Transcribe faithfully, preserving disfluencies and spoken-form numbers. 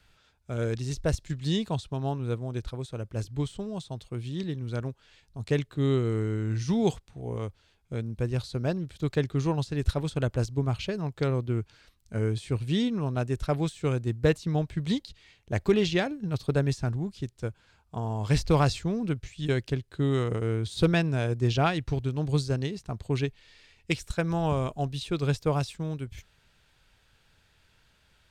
Euh, les espaces publics, en ce moment, nous avons des travaux sur la place Bausson, en centre-ville, et nous allons, dans quelques euh, jours, pour euh, ne pas dire semaines, mais plutôt quelques jours, lancer des travaux sur la place Beaumarchais, dans le cadre de euh, Surville. On a des travaux sur des bâtiments publics, la collégiale Notre-Dame et Saint-Loup, qui est en restauration depuis euh, quelques euh, semaines euh, déjà, et pour de nombreuses années. C'est un projet extrêmement euh, ambitieux de restauration depuis